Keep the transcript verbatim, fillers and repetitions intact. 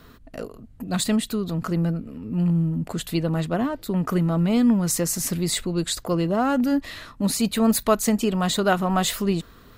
Nós temos tudo, um clima, um custo de vida mais barato, um clima ameno, um acesso a serviços públicos de qualidade, um sítio onde se pode sentir mais saudável, mais feliz.